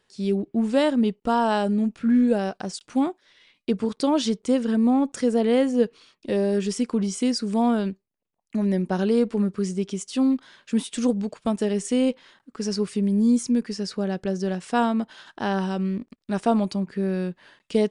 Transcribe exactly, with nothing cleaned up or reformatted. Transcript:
qui est ouvert, mais pas non plus à, à ce point. Et pourtant, j'étais vraiment très à l'aise. Euh, je sais qu'au lycée, souvent, euh, on venait me parler pour me poser des questions. Je me suis toujours beaucoup intéressée, que ça soit au féminisme, que ça soit à la place de la femme, à euh, la femme en tant que, qu'être